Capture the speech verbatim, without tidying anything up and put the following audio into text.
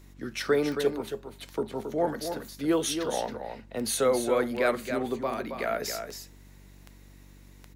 You're training, training to, to, for performance, to feel strong. And so uh, you got to fuel the body, guys.